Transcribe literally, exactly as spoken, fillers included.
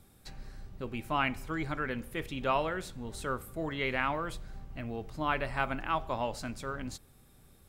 He'll be fined three hundred fifty dollars, will serve forty-eight hours, and will apply to have an alcohol sensor installed.